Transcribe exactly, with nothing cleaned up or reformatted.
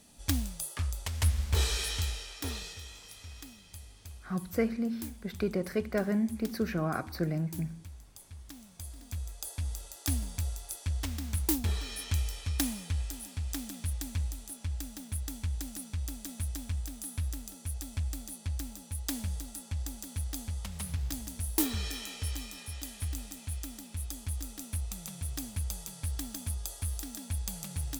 Hauptsächlich besteht der Trick darin, die Zuschauer abzulenken.